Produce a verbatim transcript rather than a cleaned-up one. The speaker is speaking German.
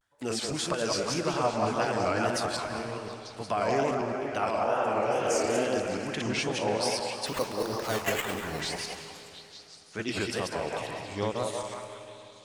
Das Fußball als Liebe haben eine Langeweile zu sein. Wobei da eine gute Mischung aus Zuckerbrot und Kaltwerk und Wurst. Würde ich jetzt was behaupten. Ja, das